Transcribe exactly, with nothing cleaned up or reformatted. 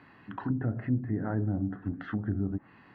Die Kunta Kinte Island und zugehörige